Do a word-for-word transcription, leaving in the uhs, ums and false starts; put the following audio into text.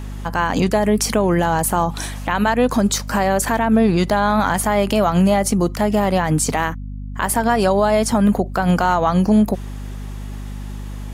가 유다를 치러 올라와서 라마를 건축하여 사람을 유다왕 아사에게 왕래하지 못하게 하려 한지라. 아사가 여호와의 전 곡간과 왕궁 곡